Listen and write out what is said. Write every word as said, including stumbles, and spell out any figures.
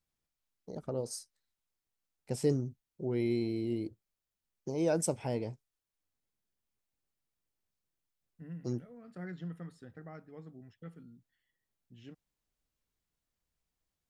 هي خلاص كسن، وهي انسب حاجه. امم انت لا هو انت حاجه الجيم فاهم، بس محتاج بقى واظب، والمشكله في الجيم